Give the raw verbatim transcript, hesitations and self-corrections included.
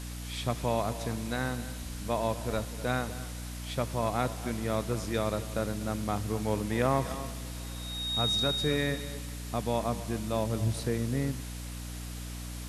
şəfaətindən və axirətdə şəfaət, dünyada ziyarətlərindən məhrum olmayaq. Həzrəti Əbu Abdullah el-Hüseynin